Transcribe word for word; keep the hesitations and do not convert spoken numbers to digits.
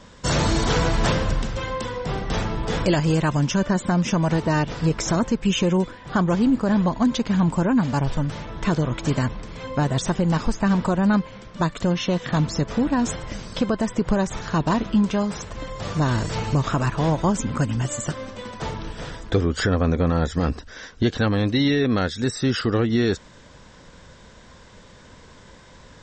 الهی روانشاد هستم. شما را در یک ساعت پیش رو همراهی می کنم با آنچه که همکارانم براتون تدارک دیدن و در صفحه نخست همکارانم بکتاش خمسپور است که با دستی پر از خبر اینجاست و با خبرها آغاز می کنیم. عزیزان درود شنوندگان ارجمند. یک نماینده مجلس شورای